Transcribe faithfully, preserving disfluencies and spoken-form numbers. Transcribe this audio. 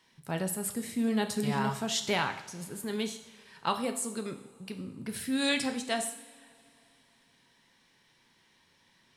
weil das das Gefühl natürlich ja. noch verstärkt. Das ist nämlich auch jetzt so ge- ge- gefühlt, habe ich das